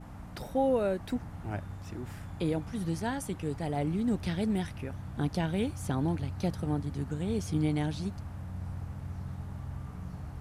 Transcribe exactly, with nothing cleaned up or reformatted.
trop euh, tout. Ouais, c'est ouf. Et en plus de ça, c'est que t'as la Lune au carré de Mercure. Un carré, c'est un angle à quatre-vingt-dix degrés et c'est une énergie